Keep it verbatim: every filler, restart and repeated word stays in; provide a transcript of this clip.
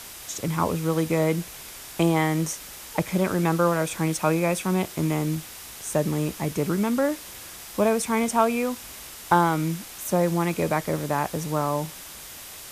and how it was really good. And I couldn't remember what I was trying to tell you guys from it. And then suddenly I did remember what I was trying to tell you. Um, so I want to go back over that as well.